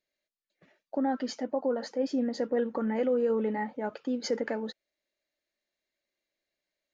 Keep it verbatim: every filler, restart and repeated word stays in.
Kunagiste pagulaste esimese põlvkonna elujõuline ja aktiivse tegevuse